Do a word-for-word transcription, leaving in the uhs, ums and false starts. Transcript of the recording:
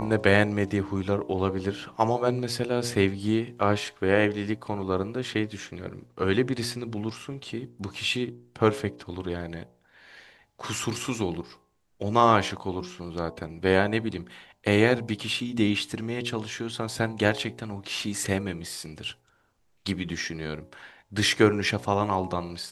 de beğenmediği huylar olabilir. Ama ben mesela sevgi, aşk veya evlilik konularında şey düşünüyorum. Öyle birisini bulursun ki bu kişi perfect olur yani. Kusursuz olur. Ona aşık olursun zaten. Veya ne bileyim, eğer bir kişiyi değiştirmeye çalışıyorsan sen gerçekten o kişiyi sevmemişsindir gibi düşünüyorum. Dış görünüşe falan aldanmışsın.